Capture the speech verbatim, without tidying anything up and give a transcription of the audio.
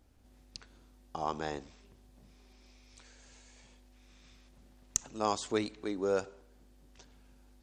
Amen. Last week we were